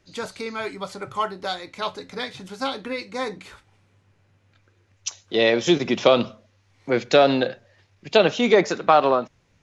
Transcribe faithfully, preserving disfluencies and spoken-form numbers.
just came out. You must have recorded that at Celtic Connections. Was that a great gig? Yeah, it was really good fun. We've done we've done a few gigs at the Badlands.